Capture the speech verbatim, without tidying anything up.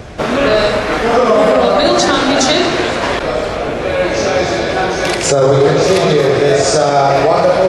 World Championship. So we continue this uh, wonderful